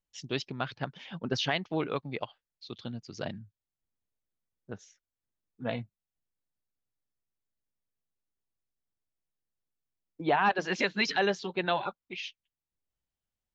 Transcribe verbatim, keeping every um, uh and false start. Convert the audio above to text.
bisschen durchgemacht haben. Und das scheint wohl irgendwie auch so drinne zu sein. Das, weil, ja, das ist jetzt nicht alles so genau abgesch